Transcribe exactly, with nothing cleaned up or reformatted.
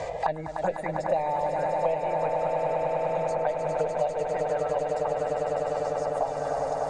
And he put things down where he would to make them look like they did.